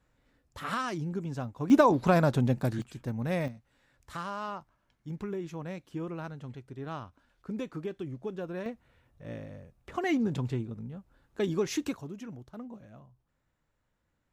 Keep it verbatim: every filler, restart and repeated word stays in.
다 임금 인상, 거기다 우크라이나 전쟁까지 그렇죠. 있기 때문에 다 인플레이션에 기여를 하는 정책들이라. 근데 그게 또 유권자들의 에, 편에 있는 정책이거든요. 그러니까 이걸 쉽게 거두지를 못하는 거예요.